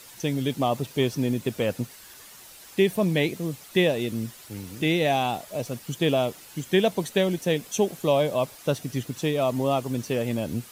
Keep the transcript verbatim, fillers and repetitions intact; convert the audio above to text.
tænke lidt meget på spidsen ind i debatten. Det er formatet derinde. Mm-hmm. Det er, altså, du stiller, du stiller bogstaveligt talt to fløje op, der skal diskutere og modargumentere hinanden.